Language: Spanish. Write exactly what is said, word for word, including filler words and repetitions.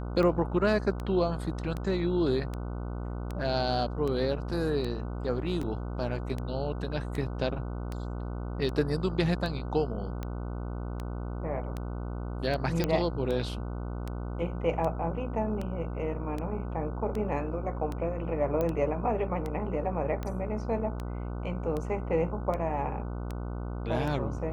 pero procura que tu anfitrión te ayude a proveerte de, de abrigo para que no tengas que estar eh, teniendo un viaje tan incómodo. Claro. Ya, más Mira, que todo por eso. Este, a, ahorita mis hermanos están coordinando la compra del regalo del Día de la Madre. Mañana es el Día de la Madre acá en Venezuela. Entonces te dejo para, para Claro. entonces